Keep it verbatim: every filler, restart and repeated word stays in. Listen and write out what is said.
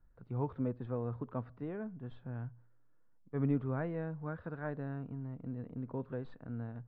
dat hij hoogtemeters wel goed kan verteren. Dus uh, ik ben benieuwd hoe hij, uh, hoe hij gaat rijden in, uh, in, de, in de Gold Race. En uh,